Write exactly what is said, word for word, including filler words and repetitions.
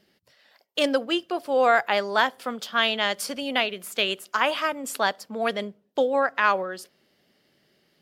In the week before I left from China to the United States, I hadn't slept more than four hours.